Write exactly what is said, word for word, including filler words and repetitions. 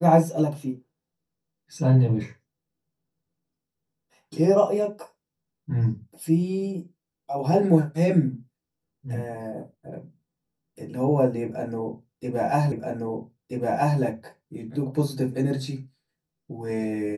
عايز اسالك فيه. اسألني يا باشا. ايه رايك مم. في، او هل مهم مم. آه آه، اللي هو اللي يبقى انه يبقى اهل يبقى انه يبقى اهلك يدوك بوزيتيف انرجي و...